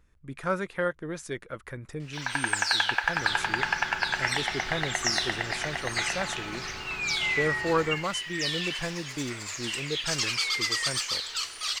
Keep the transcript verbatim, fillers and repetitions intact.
Because a characteristic of contingent beings is dependency, and this dependency is an essential necessity, therefore there must be an independent being whose independence is essential.